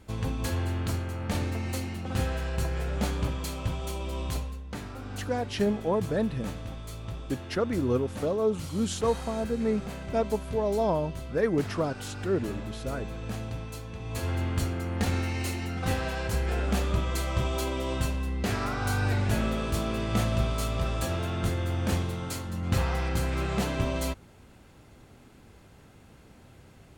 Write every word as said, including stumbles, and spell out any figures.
Scratch him or bend him. The chubby little fellows grew so fond of me that before long they would trot sturdily beside me.